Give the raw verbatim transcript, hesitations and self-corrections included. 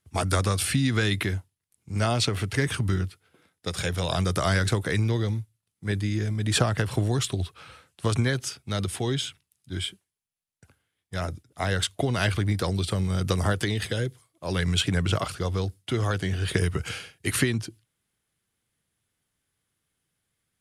Maar dat dat vier weken na zijn vertrek gebeurt, dat geeft wel aan dat de Ajax ook enorm met die, uh, met die zaak heeft geworsteld. Het was net na de Voice, dus ja, Ajax kon eigenlijk niet anders dan, uh, dan hard ingrijpen. Alleen misschien hebben ze achteraf wel te hard ingegrepen. Ik vind